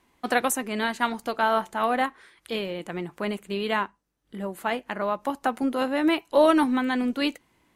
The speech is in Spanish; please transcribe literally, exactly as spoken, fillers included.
Otra cosa que no hayamos tocado hasta ahora, eh, también nos pueden escribir a lo fi arroba posta punto f m o nos mandan un tweet